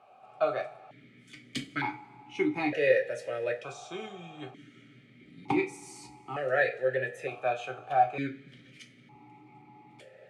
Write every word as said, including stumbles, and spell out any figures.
Okay. Sugar pancake, that's what I like to see. Yes. All right, we're gonna take that sugar packet.